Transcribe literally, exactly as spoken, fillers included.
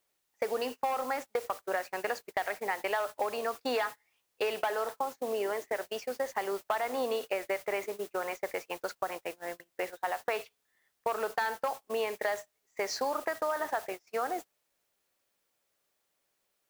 Según informes de facturación del Hospital Regional de la Orinoquía, el valor consumido en servicios de salud para Nini es de trece millones setecientos cuarenta y nueve mil pesos a la fecha. Por lo tanto, mientras se surte todas las atenciones